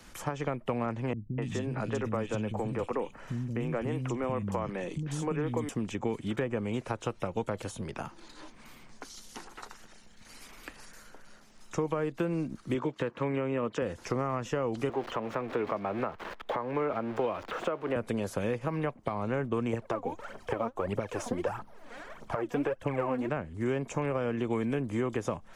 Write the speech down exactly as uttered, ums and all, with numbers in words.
사 시간 동안 행해진 아제르바이잔의 공격으로 민간인 두 명을 포함해 이십칠 명 숨지고 이백여 명이 다쳤다고 밝혔습니다. 조 바이든 미국 대통령이 어제 중앙아시아 오 개국 정상들과 만나 광물 안보와 투자 분야 등에서의 협력 방안을 논의했다고 백악관이 밝혔습니다. 바이든 대통령은 이날 유엔 총회가 열리고 있는 뉴욕에서